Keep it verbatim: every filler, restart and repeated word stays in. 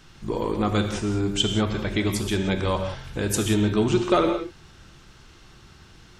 bo nawet przedmioty takiego codziennego, codziennego użytku, ale